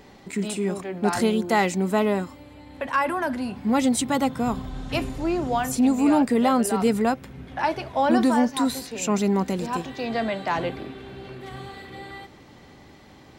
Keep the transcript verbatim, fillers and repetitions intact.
Culture, notre héritage, nos valeurs. Moi, je ne suis pas d'accord. Si nous voulons que l'Inde se développe, nous devons tous changer de mentalité.